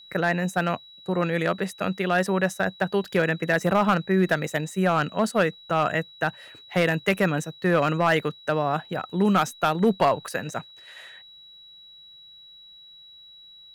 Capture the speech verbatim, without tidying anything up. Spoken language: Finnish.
Mykkäläinen sanoi Turun yliopiston tilaisuudessa, että tutkijoiden pitäisi rahan pyytämisen sijaan osoittaa, että heidän tekemänsä työ on vaikuttavaa ja lunastaa lupauksensa.